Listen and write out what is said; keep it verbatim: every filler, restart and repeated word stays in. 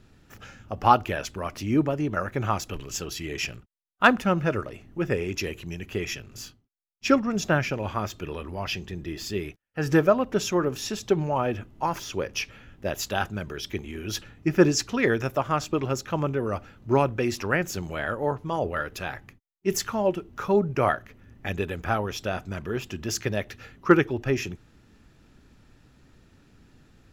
A podcast brought to you by the American Hospital Association. I'm Tom Hedderly with A H A Communications. Children's National Hospital in Washington, D C has developed a sort of system-wide off switch that staff members can use if it is clear that the hospital has come under a broad-based ransomware or malware attack. It's called Code Dark, and it empowers staff members to disconnect critical patient